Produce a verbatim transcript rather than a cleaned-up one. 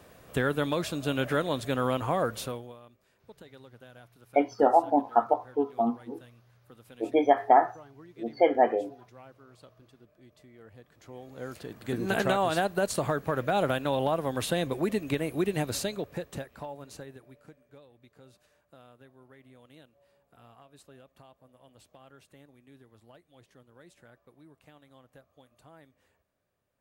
their, their emotions and adrenaline is going to run hard. So um, we'll take a look at that after the finish. Elle se rencontre à Porto Franco, le Desertas, le Selvagem. No, no, and that, that's the hard part about it. I know a lot of them are saying, but we didn't get any, we didn't have a single pit tech call and say that we couldn't go because uh, they were radioing in. Uh, obviously, up top on the on the spotter stand, we knew there was light moisture on the racetrack, but we were counting on at that point in time